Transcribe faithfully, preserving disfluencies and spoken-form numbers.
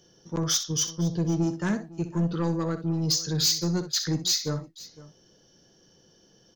pressupostos, comptabilitat i control de l'administració d'adscripció.